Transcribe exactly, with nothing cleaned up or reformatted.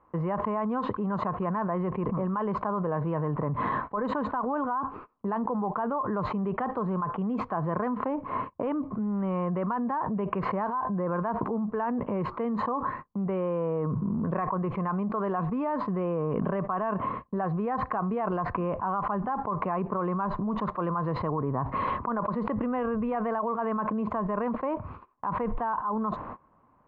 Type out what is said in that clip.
desde hace años y no se hacía nada, es decir, el mal estado de las vías del tren. Por eso esta huelga la han convocado los sindicatos de maquinistas de Renfe en eh, demanda de que se haga de verdad un plan extenso de reacondicionamiento de las vías, de reparar las vías, cambiar las que haga falta porque hay problemas, muchos problemas de seguridad. Bueno, pues este primer día de la huelga de maquinistas de Renfe afecta a unos